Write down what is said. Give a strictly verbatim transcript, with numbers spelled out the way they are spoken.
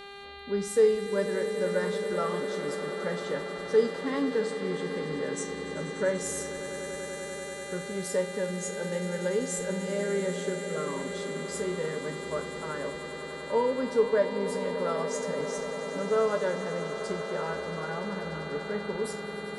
We see whether it, the rash blanches with pressure. So you can just use your fingers and press for a few seconds and then release, and the area should blanch. You can see there it went quite pale. Or we talk about using a glass test. Although I don't have any petechiae on my arm, I have a number of freckles,